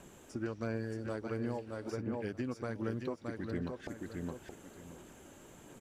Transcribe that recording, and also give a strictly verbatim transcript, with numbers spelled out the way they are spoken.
Це от най- най-големият, най-големият, един от най-големите опити, които има.